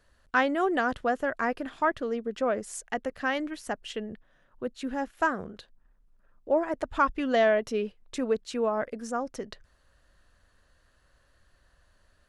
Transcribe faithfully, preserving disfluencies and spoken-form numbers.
I know not whether I can heartily rejoice at the kind reception which you have found, or at the popularity to which you are exalted.